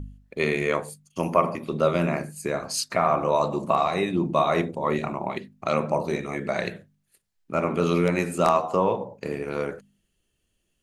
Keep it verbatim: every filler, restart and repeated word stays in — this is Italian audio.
e sono partito da Venezia, scalo a Dubai, Dubai poi a Hanoi, aeroporto di Noi Bay. Era un viaggio organizzato e